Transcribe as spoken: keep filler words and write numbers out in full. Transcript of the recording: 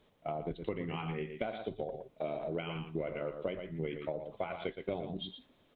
uh, that's putting on a festival uh, around what are frighteningly called classic films.